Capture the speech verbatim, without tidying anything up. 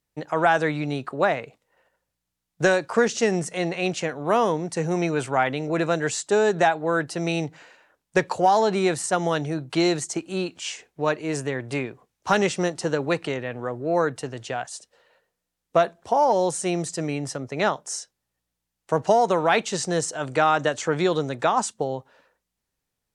in a rather unique way. The Christians in ancient Rome to whom he was writing would have understood that word to mean the quality of someone who gives to each what is their due, punishment to the wicked and reward to the just. But Paul seems to mean something else. For Paul, the righteousness of God that's revealed in the gospel